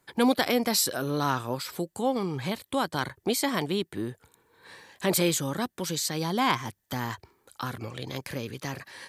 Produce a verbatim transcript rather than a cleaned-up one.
No mutta entäs La Rochefoucaultin herttuatar, missä hän viipyy? Hän seisoo rappusissa ja läähättää, armollinen kreivitär,